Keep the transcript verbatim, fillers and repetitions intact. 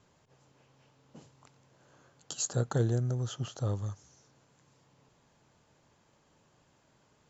киста коленного сустава